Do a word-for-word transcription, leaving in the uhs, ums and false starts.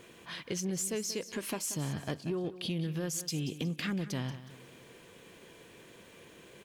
is an associate professor at York University in Canada.